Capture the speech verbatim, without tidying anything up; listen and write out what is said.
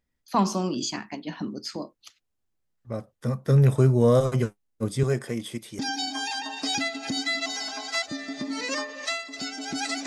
放松一下，感觉很不错。是吧？等等你回国有有机会可以去体验。